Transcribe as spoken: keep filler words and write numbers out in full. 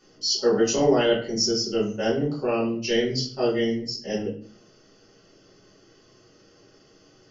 original lineup consisted of Ben Crum, James Huggins, and